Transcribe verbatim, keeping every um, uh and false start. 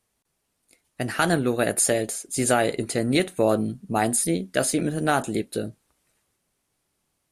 Wenn Hannelore erzählt, sie sei interniert worden, meint sie, dass sie im Internat lebte.